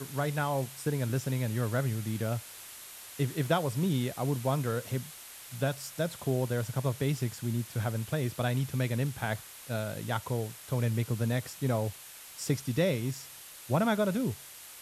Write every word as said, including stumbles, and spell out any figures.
right now sitting and listening and you're a revenue leader, if, if that was me, I would wonder, hey, that's that's cool. There's a couple of basics we need to have in place, but I need to make an impact, uh, Jaco, Tony, and Mikkel, the next, you know, sixty days. What am I going to do?